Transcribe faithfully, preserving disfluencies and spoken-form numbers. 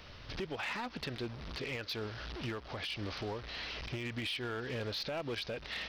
people have attempted to answer your question before, you need to be sure and establish that